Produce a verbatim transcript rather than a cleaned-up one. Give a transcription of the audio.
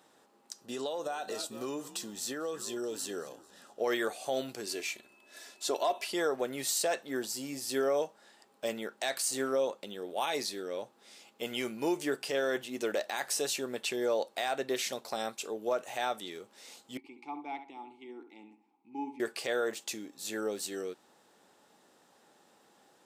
Below that is move to zero, zero, zero, or your home position. So up here, when you set your Z zero and your X zero and your Y zero, and you move your carriage either to access your material, add additional clamps, or what have you, you can come back down here and move your carriage to zero, zero.